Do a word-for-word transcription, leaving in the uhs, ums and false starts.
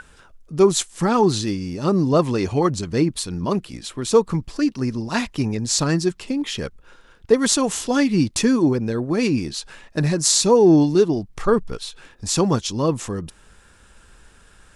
Those frowsy, unlovely hordes of apes and monkeys were so completely lacking in signs of kingship. They were so flighty, too, in their ways, and had so little purpose, and so much love for